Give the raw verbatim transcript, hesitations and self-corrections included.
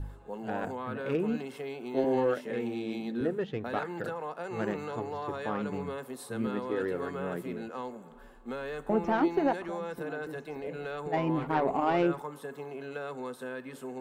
uh, an aid or a limiting factor when it comes to finding new material and new ideas? Well, to answer that question, I'll just explain how I